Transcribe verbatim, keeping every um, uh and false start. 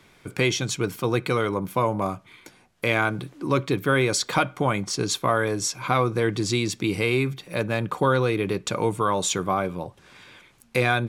of patients with follicular lymphoma and looked at various cut points as far as how their disease behaved and then correlated it to overall survival. And